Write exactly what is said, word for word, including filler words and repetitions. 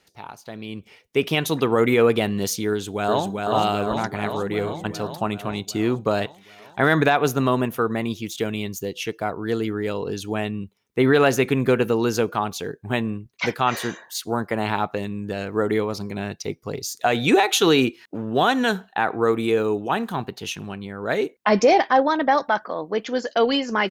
Past. I mean, they canceled the rodeo again this year as well. As well. Uh, we're not going to have rodeo well, until well, twenty twenty-two, well, but well, I remember that was the moment for many Houstonians that shit got really real, is when they realized they couldn't go to the Lizzo concert, when the concerts weren't going to happen, the rodeo wasn't going to take place. Uh, you actually won at rodeo wine competition one year, right? I did. I won a belt buckle, which was always my